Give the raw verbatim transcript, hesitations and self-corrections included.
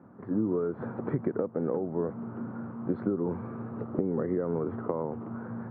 To do was pick it up and over this little thing right here. I don't know what it's called.